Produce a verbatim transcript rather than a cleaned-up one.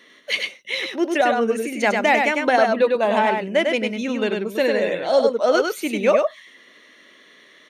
Bu travmaları sileceğim derken bayağı bloklar halinde benim yıllarımı, senelerimi alıp alıp siliyor.